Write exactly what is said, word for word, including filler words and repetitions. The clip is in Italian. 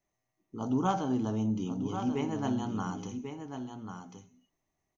La durata della vendemmia dipende dalle annate.